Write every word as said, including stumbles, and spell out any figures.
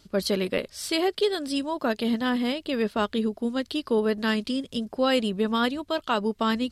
पर चले गए। सेहत की तंजीमों का कहना है कि वफाकी हुकूमत की कोविड नाइन्टीन इंक्वायरी बीमारियों पर काबू पाने